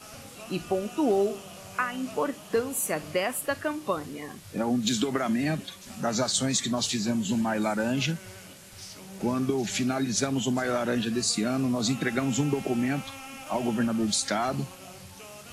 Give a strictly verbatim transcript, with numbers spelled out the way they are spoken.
e pontuou a importância desta campanha. É um desdobramento das ações que nós fizemos no Maio Laranja. Quando finalizamos o Maio Laranja desse ano, nós entregamos um documento ao governador do estado,